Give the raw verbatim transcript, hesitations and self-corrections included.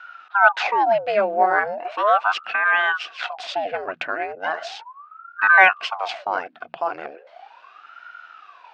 I'll truly be a worm if all of his comrades should see him returning thus, and their exodus flight upon him.